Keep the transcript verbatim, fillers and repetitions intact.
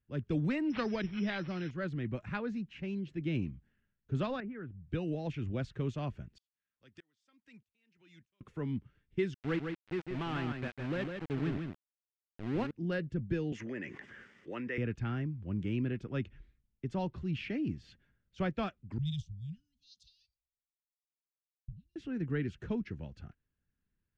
Like, the wins are what he has on his resume, but how has he changed the game? Because all I hear is Bill Walsh's West Coast offense. Like, there was something tangible you took from his great, great his mind that led to the win. What led to Bill's winning? One day at a time, one game at a time. Like, it's all cliches. So I thought, greatest winner of all time? Not necessarily the greatest coach of all time.